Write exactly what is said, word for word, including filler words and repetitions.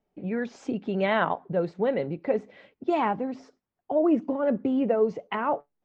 you're seeking out those women, because yeah, there's always going to be those outliers.